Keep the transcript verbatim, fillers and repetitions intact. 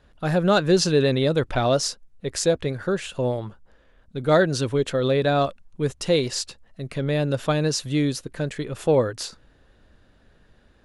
I have not visited any other palace, excepting Hirschholm, the gardens of which are laid out with taste and command the finest views the country affords.